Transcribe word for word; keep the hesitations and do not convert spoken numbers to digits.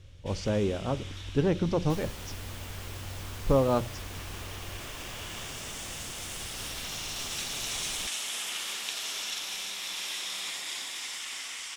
och säga att det räcker inte att ha rätt. För att